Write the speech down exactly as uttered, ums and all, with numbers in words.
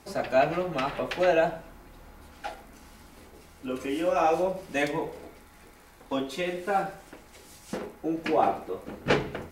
sacarlos más para afuera. Lo que yo hago, dejo ochenta un cuarto.